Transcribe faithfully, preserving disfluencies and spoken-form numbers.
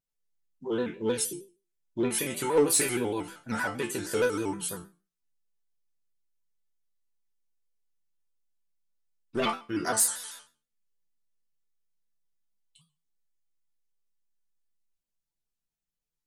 وانفينيتي وور وسيفل وور، انا حبيت الثلاث دول بصراحه. لا للاسف.